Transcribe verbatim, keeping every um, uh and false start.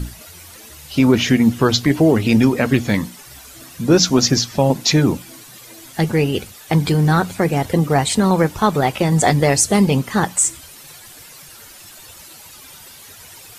He was shooting first before he knew everything. This was his fault too. Agreed, and do not forget congressional Republicans and their spending cuts.